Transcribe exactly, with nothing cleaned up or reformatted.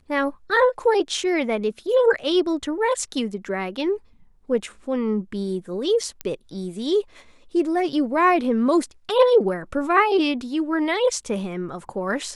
Now, I'm quite sure that if you were able to rescue the dragon, which wouldn't be the least bit easy, he'd let you ride him most anywhere, provided you were nice to him, of course.